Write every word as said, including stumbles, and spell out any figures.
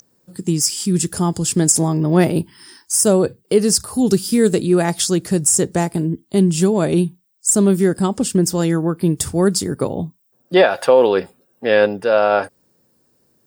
these huge accomplishments along the way. So it is cool to hear that you actually could sit back and enjoy some of your accomplishments while you're working towards your goal. Yeah, totally. And, uh,